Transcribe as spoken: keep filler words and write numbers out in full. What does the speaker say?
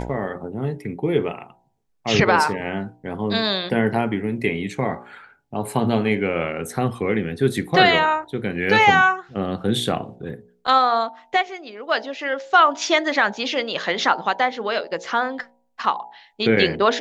串儿好像也挺贵吧，二十块是吧？钱。然后，嗯，但是它比如说你点一串儿，然后放到那个餐盒里面，就几块肉，对呀，就感觉很对呀。呃很少。对，嗯，但是你如果就是放签子上，即使你很少的话，但是我有一个参考，你顶对。多是。